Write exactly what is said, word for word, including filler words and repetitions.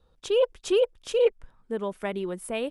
"Cheep, cheep, cheep," little Freddie would say,